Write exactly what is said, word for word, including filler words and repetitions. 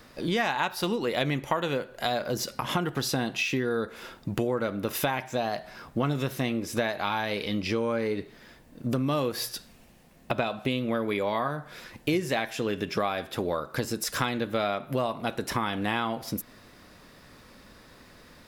Yeah, absolutely. I mean, part of it uh, is one hundred percent sheer boredom. The fact that one of the things that I enjoyed the most about being where we are is actually the drive to work, because it's kind of a, well, at the time now, since